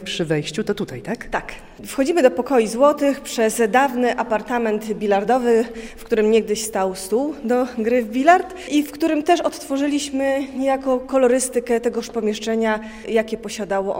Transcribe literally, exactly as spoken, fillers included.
Przy wejściu to tutaj, tak? Tak. Wchodzimy do pokoi złotych przez dawny apartament bilardowy, w którym niegdyś stał stół do gry w bilard i w którym też odtworzyliśmy niejako kolorystykę tegoż pomieszczenia, jakie posiadało